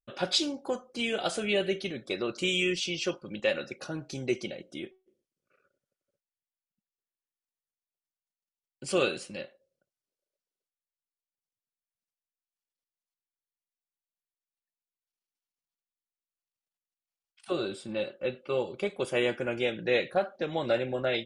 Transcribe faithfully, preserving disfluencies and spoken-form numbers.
パチンコっていう遊びはできるけど、ティーユーシー ショップみたいので換金できないっていう。そうですね。そうですね。えっと、結構最悪なゲームで、勝っても何もない